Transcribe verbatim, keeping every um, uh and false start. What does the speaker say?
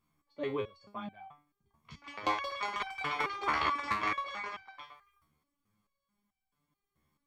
Stay with us to find out.